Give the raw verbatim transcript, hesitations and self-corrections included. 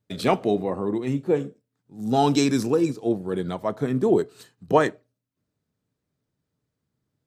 jump over a hurdle, and he couldn't elongate his legs over it enough. I couldn't do it. But